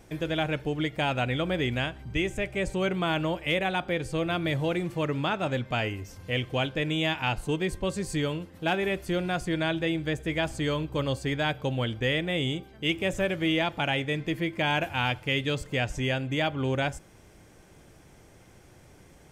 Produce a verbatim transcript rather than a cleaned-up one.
El presidente de la República, Danilo Medina, dice que su hermano era la persona mejor informada del país, el cual tenía a su disposición la Dirección Nacional de Investigación, conocida como el D N I, y que servía para identificar a aquellos que hacían diabluras